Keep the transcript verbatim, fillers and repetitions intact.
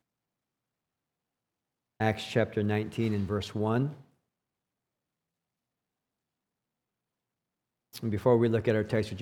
Acts chapter nineteen and verse one. And before we look at our text,